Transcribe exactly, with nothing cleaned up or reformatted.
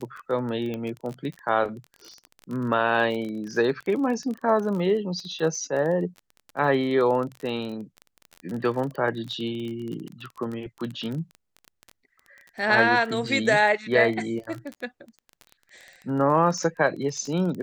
fica meio, meio complicado. Mas aí eu fiquei mais em casa mesmo, assisti a série. Aí ontem me deu vontade de, de comer pudim. Ah, aí novidade, né? E aí... Nossa, cara, e assim,